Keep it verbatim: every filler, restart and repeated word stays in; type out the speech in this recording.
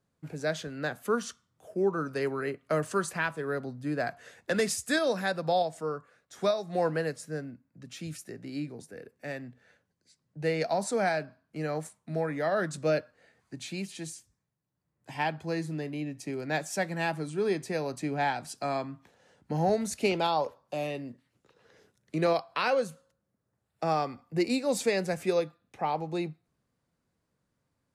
possession. In that first quarter, they were or first half, they were able to do that, and they still had the ball for twelve more minutes than the Chiefs did, the Eagles did, and they also had you know more yards, but the Chiefs just had plays when they needed to, and that second half was really a tale of two halves. Um, Mahomes came out, and you know I was um, the Eagles fans. I feel like probably